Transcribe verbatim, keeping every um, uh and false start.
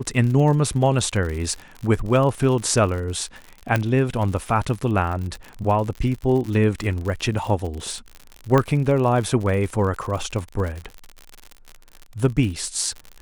enormous monasteries with well-filled cellars and lived on the fat of the land, while the people lived in wretched hovels, working their lives away for a crust of bread. The beasts,